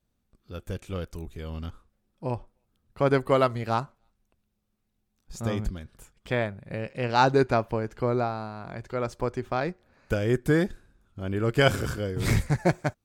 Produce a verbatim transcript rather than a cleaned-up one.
לתת לו את רוקי העונה. או, קודם כל אמירה. סטייטמנט. כן, הרעדת פה את כל הספוטיפיי. טעיתי, אני לוקח אחריות.